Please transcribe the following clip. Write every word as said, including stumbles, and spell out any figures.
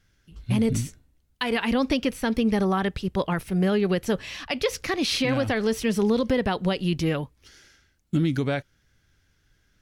Mm-hmm. And it's, I, I don't think it's something that a lot of people are familiar with. So I just kind of share yeah. with our listeners a little bit about what you do. Let me go back.